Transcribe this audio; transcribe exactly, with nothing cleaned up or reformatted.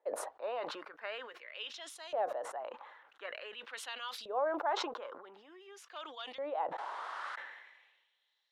And you can pay with your H S A F S A. Get eighty percent off your impression kit when you use code WONDERY at